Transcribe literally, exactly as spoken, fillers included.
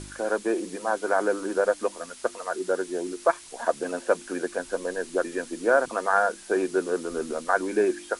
كهربائي بمعزل على الادارات الاخرى. نتفقنا مع الاداره الجهويه للصحه وحبينا نثبتوا اذا كان ثم ناس قاعدين في ديار. مع السيد مع الولايه في